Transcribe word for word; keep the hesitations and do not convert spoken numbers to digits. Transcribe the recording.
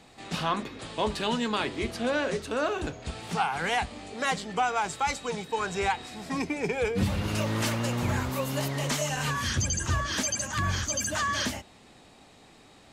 Pump? I'm telling you, mate, it's her, it's her. Far out. Imagine Bobo's face when he finds out.